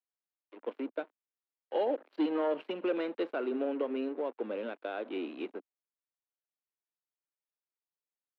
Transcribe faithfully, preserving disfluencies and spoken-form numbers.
cositas. O si no, simplemente salimos un domingo a comer en la calle y eso.